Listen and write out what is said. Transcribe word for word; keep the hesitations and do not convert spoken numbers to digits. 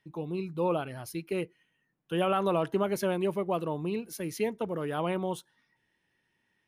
cinco mil dólares. Así que estoy hablando, la última que se vendió fue cuatro mil seiscientos, pero ya vemos